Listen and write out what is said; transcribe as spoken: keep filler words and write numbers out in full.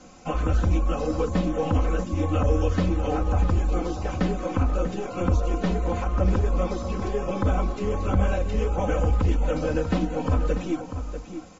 احلى خيبة هو زيرو، احلى زيرو هو خيرو، حتى حبيبنا مش كحبيبهم، حتى ضيفنا مش كبيرهم، حتى مريضنا مش كبيرهم، بهم كيفنا مناكيبهم، بهم كيفنا مناكيبهم، حتى كيف حتى كيف